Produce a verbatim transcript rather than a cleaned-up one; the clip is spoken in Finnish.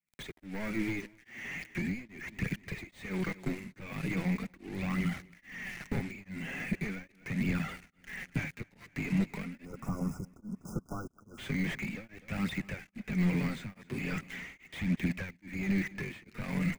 Sitten vaan hyvin, hyvin yhteyttä sit seurakuntaa, johonka tullaan omien eväitten ja lähtökohtien mukana, joka on se paikka, jossa myöskin jaetaan sitä, mitä me ollaan saatu, ja syntyy tämä pyhien yhteys, joka on